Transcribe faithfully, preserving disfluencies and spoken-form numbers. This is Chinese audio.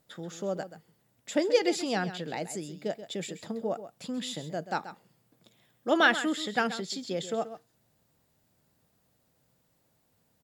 图说的。纯洁的信仰只来自一个，就是通过听神的道。罗马书十章十七节说，